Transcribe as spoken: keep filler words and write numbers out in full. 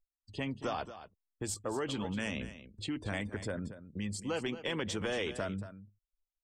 King Tut. His original name, Tutankhaten, means living image of Aten.